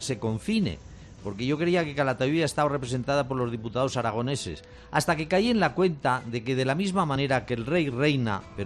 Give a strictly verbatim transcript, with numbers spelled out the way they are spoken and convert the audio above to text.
se confine, porque yo creía que Calatayud estaba representada por los diputados aragoneses, hasta que caí en la cuenta de que de la misma manera que el rey reina, pero